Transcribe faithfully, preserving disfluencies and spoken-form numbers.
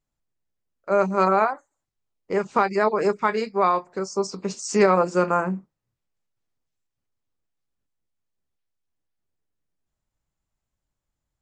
Aham. Eu faria, eu faria igual, porque eu sou supersticiosa, né?